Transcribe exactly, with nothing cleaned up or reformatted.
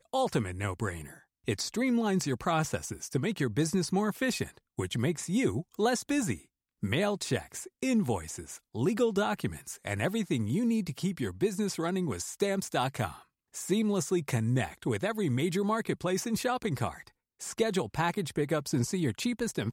Ultimate no-brainer. It streamlines your processes to make your business more efficient, which makes you less busy. Mail checks, invoices, legal documents, and everything you need to keep your business running with Stamps dot com. Seamlessly connect with every major marketplace and shopping cart. Schedule package pickups and see your cheapest and